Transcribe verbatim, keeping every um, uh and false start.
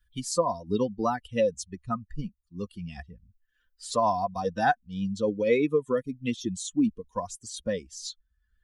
He saw little black heads become pink looking at him, saw by that means a wave of recognition sweep across the space.